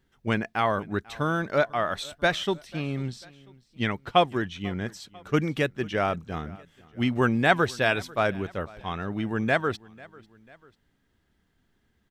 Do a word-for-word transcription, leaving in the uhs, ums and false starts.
when our return, uh, our special teams, you know, coverage units couldn't get the job done. We were never satisfied with our punter. We were never